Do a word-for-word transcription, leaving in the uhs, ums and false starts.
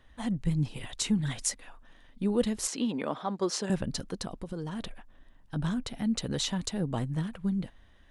Had been here two nights ago, you would have seen your humble servant at the top of a ladder, about to enter the chateau by that window.